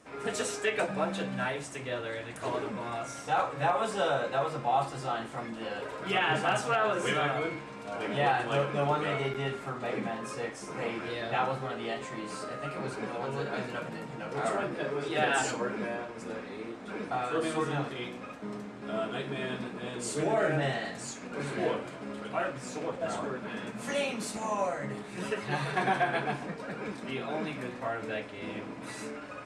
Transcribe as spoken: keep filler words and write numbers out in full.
Let's just stick a bunch of knives together and call it a boss. That that was a that was a boss design from the. Yeah, that's what I was. Way back when? Uh, yeah, the, the one that they did for Mega Man six. They yeah. that was one of the entries. I think it was the one that ended up in Nintendo Power. Which one was yeah. Swordman? Was that eight? Uh, Swordman was eight. Uh, Nightman and Swordman. Sword. I'm Sword. Swordman. Flame Sword. The only good part of that game.